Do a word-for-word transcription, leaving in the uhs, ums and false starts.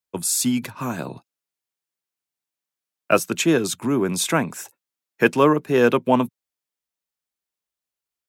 of Sieg Heil. As the cheers grew in strength, Hitler appeared at one of